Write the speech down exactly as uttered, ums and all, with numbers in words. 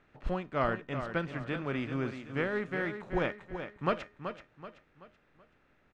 point guard in Spencer Dinwiddie, who is very, very quick, much, much, much, much, much